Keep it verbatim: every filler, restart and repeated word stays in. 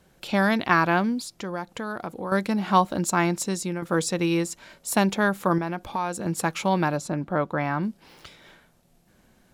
Karen Adams, Director of Oregon Health and Sciences University's Center for Menopause and Sexual Medicine program.